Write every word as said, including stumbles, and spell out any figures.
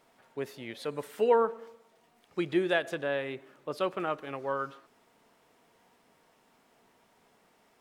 with you. So before we do that today, let's open up in a word.